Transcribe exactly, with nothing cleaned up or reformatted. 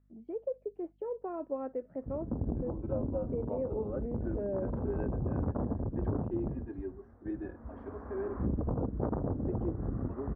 J'ai quelques questions par rapport à tes préférences que je peux t'aider au plus. Euh... Ve çok keyiflidir Yıldız. Ve de aşırı severim. Peki bunun